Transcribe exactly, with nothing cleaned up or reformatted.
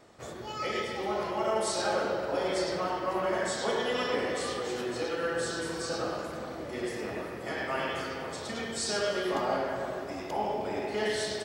seventy-five, the only kiss.